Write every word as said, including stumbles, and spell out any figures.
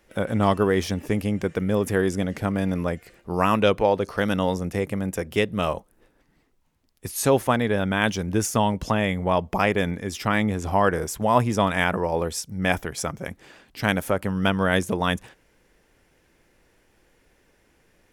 uh, inauguration thinking that the military is going to come in and like round up all the criminals and take them into Gitmo. It's so funny to imagine this song playing while Biden is trying his hardest, while he's on Adderall or meth or something, trying to fucking memorize the lines.